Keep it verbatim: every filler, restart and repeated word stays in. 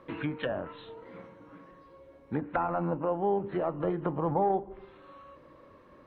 features. Nityananda Prabhu, Sri Advaita Prabhu,